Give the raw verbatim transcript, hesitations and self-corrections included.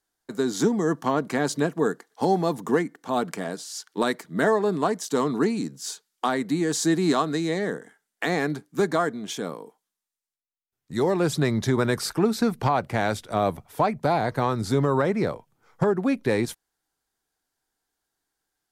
The Zoomer Podcast Network, home of great podcasts like Marilyn Lightstone Reads, Idea City on the Air, and The Garden Show. You're listening to an exclusive podcast of Fight Back on Zoomer Radio, heard weekdays